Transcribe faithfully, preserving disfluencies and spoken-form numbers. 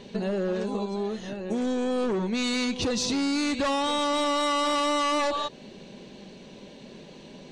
او می کشید